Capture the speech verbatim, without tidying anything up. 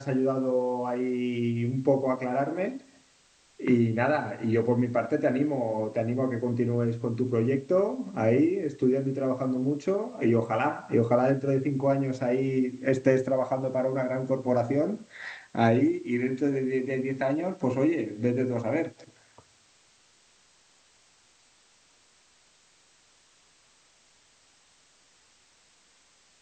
ayudado ahí un poco a aclararme. Y nada, y yo por mi parte te animo, te animo a que continúes con tu proyecto ahí, estudiando y trabajando mucho, y ojalá, y ojalá dentro de cinco años ahí estés trabajando para una gran corporación ahí, y dentro de diez años, pues oye, vete tú a saber.